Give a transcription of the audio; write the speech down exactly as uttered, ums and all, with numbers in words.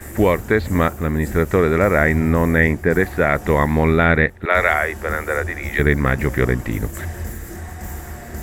Fuertes, ma l'amministratore della RAI non è interessato a mollare la RAI per andare a dirigere il Maggio fiorentino.